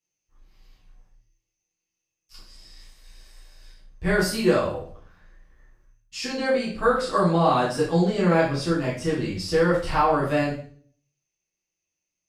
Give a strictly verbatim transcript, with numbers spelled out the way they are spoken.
Parasito. Should there be perks or mods that only interact with certain activities? Seraph Tower event.